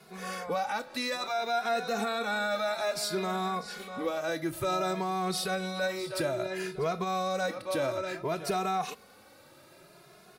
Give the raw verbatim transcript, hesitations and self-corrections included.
وأطيب وأدهر وأسنى وأكثر ما صليت وباركت وترحمت